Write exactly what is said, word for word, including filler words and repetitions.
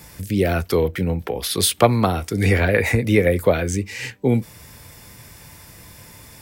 avviato più non posso, spammato direi, direi quasi, un